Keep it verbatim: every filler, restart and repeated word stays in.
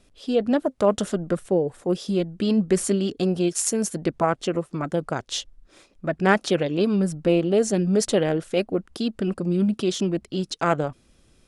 He had never thought of it before, for he had been busily engaged since the departure of Mother Gutch. But naturally, Miss Bayliss and Mister Elphick would keep in communication with each other.